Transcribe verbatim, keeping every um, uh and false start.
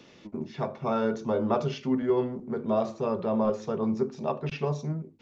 Ich habe halt mein Mathestudium mit Master damals zwanzig siebzehn abgeschlossen